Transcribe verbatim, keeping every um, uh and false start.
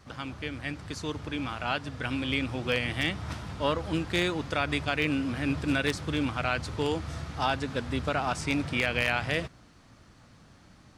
धाम के महंत किशोरपुरी महाराज ब्रह्मलीन हो गए हैं और उनके उत्तराधिकारी महंत नरेशपुरी महाराज को आज गद्दी पर आसीन किया गया है।